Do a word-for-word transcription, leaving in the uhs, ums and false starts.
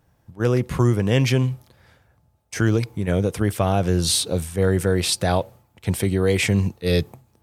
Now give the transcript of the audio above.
really proven engine. Truly, you know, the three point five is a very, very stout configuration. It